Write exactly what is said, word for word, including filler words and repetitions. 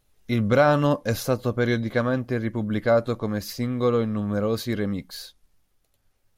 Il brano è stato periodicamente ripubblicato come singolo in numerosi remix.